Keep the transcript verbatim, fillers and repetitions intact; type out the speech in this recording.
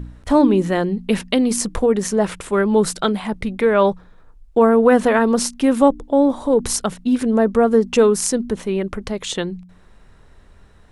Tell me then if any support is left for a most unhappy girl, or whether I must give up all hopes of even my brother Joe's sympathy and protection."